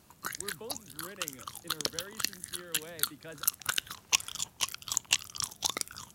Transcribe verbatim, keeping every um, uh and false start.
We're both grinning in a very sincere way because